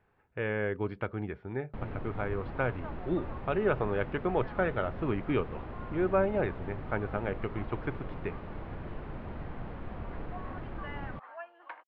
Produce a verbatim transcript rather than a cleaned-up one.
えー、ご自宅にですね、まあ、宅配をしたり、あるいはその薬局も近いからすぐ行くよという場合にはですね、患者さんが薬局に直接来て、